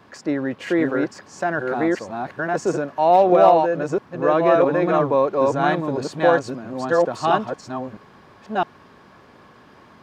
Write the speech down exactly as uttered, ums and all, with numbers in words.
sixty retriever center console. This is an all-welded, rugged aluminum boat designed for the sportsman who wants to hunt,